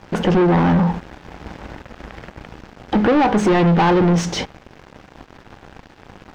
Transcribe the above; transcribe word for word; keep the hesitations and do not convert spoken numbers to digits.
every while. I grew up as the own violinist